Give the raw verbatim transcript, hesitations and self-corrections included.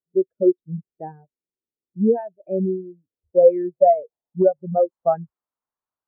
the coaching staff. Do you have any players that you have the most fun